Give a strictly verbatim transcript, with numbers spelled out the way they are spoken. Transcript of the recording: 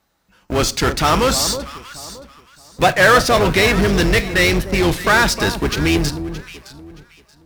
was Tertamus, but Aristotle gave him the nickname Theophrastus, which means